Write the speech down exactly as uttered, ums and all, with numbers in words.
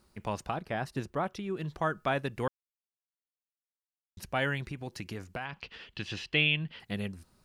Saint Paul's Podcast is brought to you in part by the Door, inspiring people to give back, to sustain, and invest